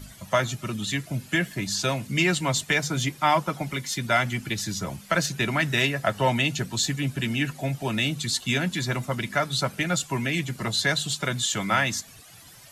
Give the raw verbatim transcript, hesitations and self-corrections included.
capaz de produzir com perfeição mesmo as peças de alta complexidade e precisão. Para se ter uma ideia, atualmente é possível imprimir componentes que antes eram fabricados apenas por meio de processos tradicionais